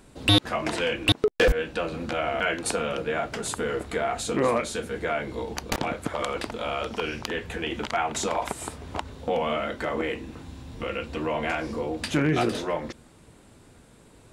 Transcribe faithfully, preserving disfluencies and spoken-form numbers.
comes in, it doesn't uh, enter the atmosphere of gas at right. a specific angle. I've heard uh, that it can either bounce off or uh, go in, but at the wrong angle, Jesus. At the wrong